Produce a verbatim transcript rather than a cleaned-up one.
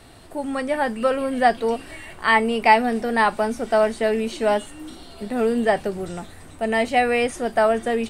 खूप म्हणजे हतबल होऊन जातो आणि काय म्हणतो ना आपण स्वतःवरचा विश्वास ढळून जातो पूर्ण. पण अशा वेळेस स्वतःवरचा विश्वास